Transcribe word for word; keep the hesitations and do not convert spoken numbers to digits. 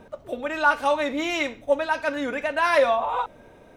ผมไม่ได้รักเขาไงพี่คนไม่รักกันจะอยู่ด้วยกันได้หรอ